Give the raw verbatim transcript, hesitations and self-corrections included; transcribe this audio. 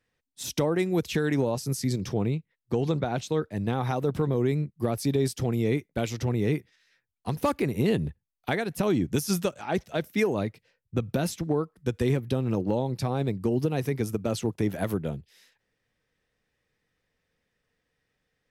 Starting with Charity Lawson season twenty, Golden Bachelor, and now how they're promoting Grazie Days twenty-eight, Bachelor twenty-eight, I'm fucking in. I got to tell you, this is the, I, I feel like the best work that they have done in a long time. And Golden, I think, is the best work they've ever done.